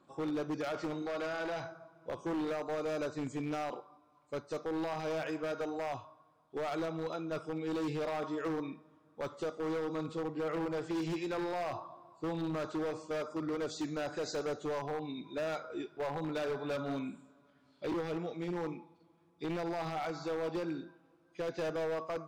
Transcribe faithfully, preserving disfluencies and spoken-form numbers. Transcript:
وكل بدعة ضلالة وكل ضلالة في النار. فاتقوا الله يا عباد الله، واعلموا أنكم إليه راجعون، واتقوا يوما ترجعون فيه إلى الله ثم توفى كل نفس ما كسبت وهم لا, وهم لا يظلمون. أيها المؤمنون، إن الله عز وجل كتب وقدر